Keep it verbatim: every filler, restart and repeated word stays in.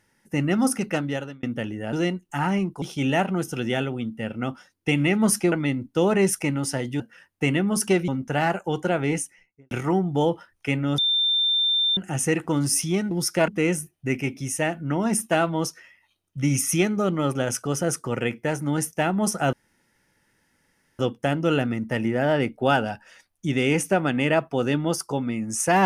Tenemos que cambiar de mentalidad, ayuden a vigilar nuestro diálogo interno, tenemos que ver mentores que nos ayuden, tenemos que encontrar otra vez el rumbo que nos a ser conscientes, buscar de que quizá no estamos diciéndonos las cosas correctas, no estamos adoptando la mentalidad adecuada y de esta manera podemos comenzar